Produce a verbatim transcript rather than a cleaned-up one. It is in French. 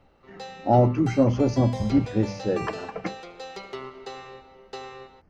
en touchant soixante-dix crécelles.